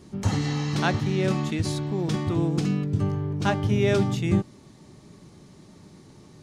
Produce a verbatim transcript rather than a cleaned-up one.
Aqui eu te escuto, aqui eu te